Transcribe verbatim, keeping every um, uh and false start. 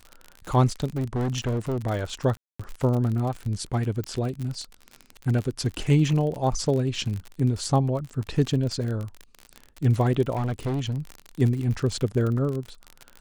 constantly bridged over by a structure firm enough in spite of its lightness, and of its occasional oscillation in the somewhat vertiginous air, invited on occasion, in the interest of their nerves,